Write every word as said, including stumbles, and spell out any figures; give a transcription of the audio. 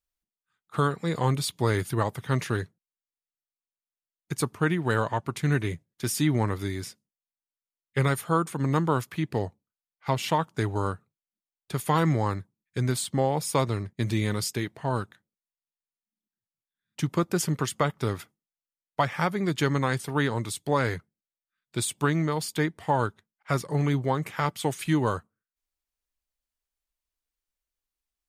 currently on display throughout the country. It's a pretty rare opportunity to see one of these, and I've heard from a number of people how shocked they were to find one in this small southern Indiana state park. To put this in perspective, by having the Gemini three on display, the Spring Mill State Park has only one capsule fewer